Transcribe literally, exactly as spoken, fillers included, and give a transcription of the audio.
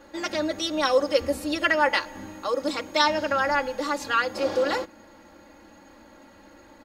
ගන්න කැමති මේ අවුරුදු එකසියයකට වඩා අවුරුදු හැත්තෑවකට වඩා නිදහස් රාජ්‍යය තුල